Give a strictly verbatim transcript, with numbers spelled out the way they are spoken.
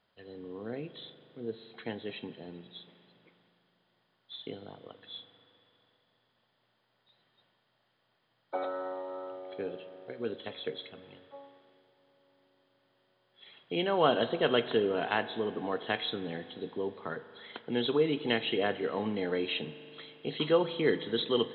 And then right where this transition ends, see how that looks. Good. Right where the text starts coming in. Hey, you know what? I think I'd like to uh, add a little bit more text in there to the globe part. And there's a way that you can actually add your own narration. If you go here to this little